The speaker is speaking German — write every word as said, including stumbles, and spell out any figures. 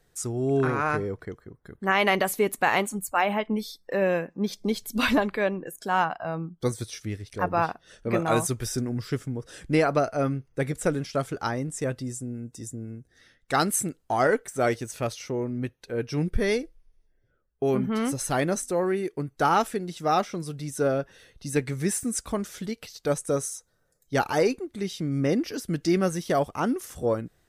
So, ah, okay, okay, okay, okay. Nein, nein, dass wir jetzt bei eins und zwei halt nicht äh, nicht nicht spoilern können, ist klar. Ähm, Sonst wird's schwierig, glaube ich. Wenn genau. man alles so ein bisschen umschiffen muss. Nee, aber ähm, da gibt's halt in Staffel eins ja diesen diesen ganzen Arc, sage ich jetzt fast schon, mit äh, Junpei und mhm. seiner Story. Und da, finde ich, war schon so dieser dieser Gewissenskonflikt, dass das ja eigentlich ein Mensch ist, mit dem er sich ja auch anfreundet.